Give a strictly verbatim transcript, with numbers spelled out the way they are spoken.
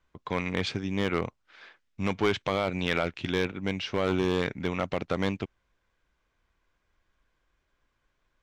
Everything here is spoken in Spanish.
con ese dinero no puedes pagar ni el alquiler mensual de, de un apartamento